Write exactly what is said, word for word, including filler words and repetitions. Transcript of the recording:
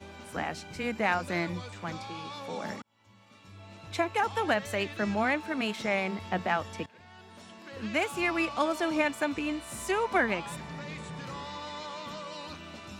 slash two thousand twenty-four. Check out the website for more information about ticketing. This year, we also have something super exciting.